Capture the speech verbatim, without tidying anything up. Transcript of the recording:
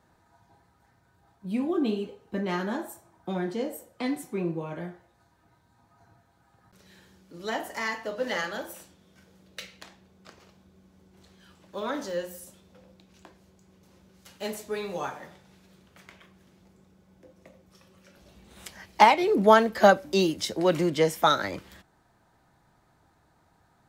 You will need bananas, oranges, and spring water. Let's add the bananas, oranges, and spring water. Adding one cup each will do just fine.